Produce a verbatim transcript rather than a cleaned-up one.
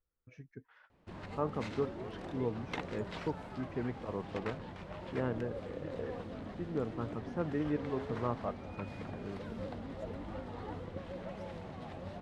Çünkü kankam dört buçuk yıl olmuş. Evet, çok büyük emek var ortada. Yani e, bilmiyorum kankam. Sen benim yerimde olsan ne yapardın kankam? Yani öyle söyleyeyim.